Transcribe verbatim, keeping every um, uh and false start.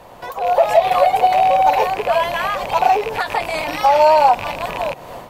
อะไรละหักคะแนนเออ